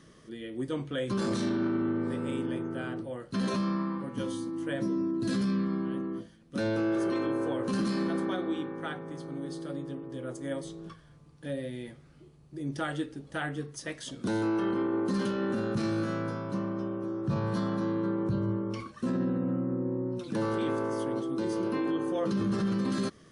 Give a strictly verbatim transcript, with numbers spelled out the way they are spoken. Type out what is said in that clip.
The, we don't play the A like that, or or just treble, right? But it's middle four. That's why we practice when we study the, the rasgueos uh, in target the target sections. The fifth string, so this is middle four.